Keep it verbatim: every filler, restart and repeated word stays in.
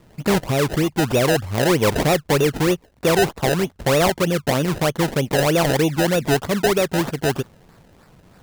થાય છે કે જ્યારે ભારે વરસાદ પડે છે ત્યારે સ્થાનિક ખોરાક અને પાણી સાથે સંકળાયેલા આરોગ્યના જોખમ પેદા થઈ શકે છે.